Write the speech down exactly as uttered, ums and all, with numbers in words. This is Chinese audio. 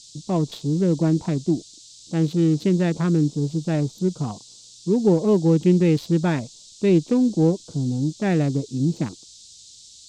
抱持乐观态度，但是现在他们则是在思考，如果俄国军队失败，对中国可能带来的影响。